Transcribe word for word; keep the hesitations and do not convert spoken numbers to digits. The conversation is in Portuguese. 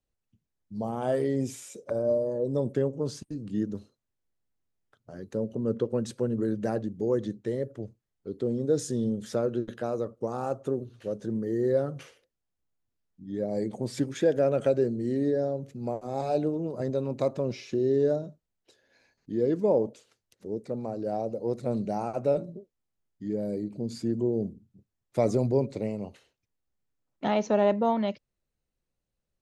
mas é, não tenho conseguido. Ah, Então, como eu estou com disponibilidade boa de tempo, eu estou indo assim, saio de casa quatro, quatro e meia, e aí consigo chegar na academia, malho, ainda não está tão cheia, e aí volto. Outra malhada, outra andada, e aí consigo fazer um bom treino. Ah, esse horário é bom, né?